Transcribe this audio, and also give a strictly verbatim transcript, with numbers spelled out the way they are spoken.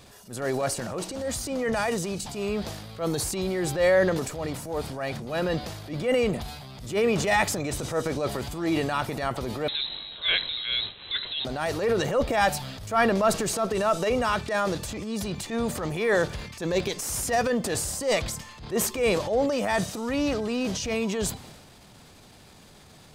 Missouri Western hosting their senior night as each team from the seniors there, number twenty-fourth ranked women. Beginning, Jamie Jackson gets the perfect look for three to knock it down for the Griffins. The night later, the Hillcats trying to muster something up. They knock down the two, easy two from here to make it seven to six. This game only had three lead changes